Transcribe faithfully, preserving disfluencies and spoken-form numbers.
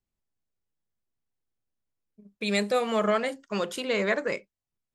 Pimiento morrón es como chile verde.